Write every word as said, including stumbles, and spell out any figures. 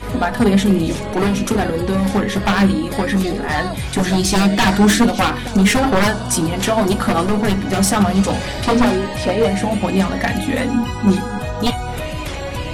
对吧？特别是你不论是住在伦敦，或者是巴黎，或者是米兰，就是一些大都市的话，你生活了几年之后，你可能都会比较向往一种偏向于田园生活那样的感觉。你你。